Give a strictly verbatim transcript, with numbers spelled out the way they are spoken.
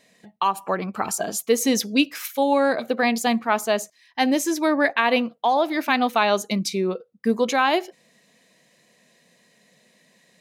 offboarding process. This is week four of the brand design process. And this is where we're adding all of your final files into Google Drive.